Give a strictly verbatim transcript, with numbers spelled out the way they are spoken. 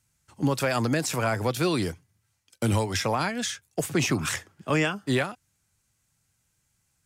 Omdat wij aan de mensen vragen, wat wil je? Een hoger salaris of pensioen? Oh ja? Ja.